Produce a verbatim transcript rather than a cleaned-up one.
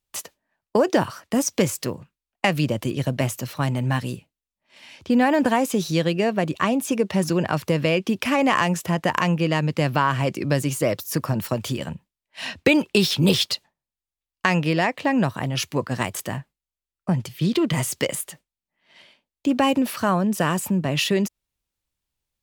»Oh doch, das bist du«, erwiderte ihre beste Freundin Marie. Die neununddreißigjährige war die einzige Person auf der Welt, die keine Angst hatte, Angela mit der Wahrheit über sich selbst zu konfrontieren. »Bin ich nicht!« Angela klang noch eine Spur gereizter. »Und wie du das bist!« Die beiden Frauen saßen bei schönstem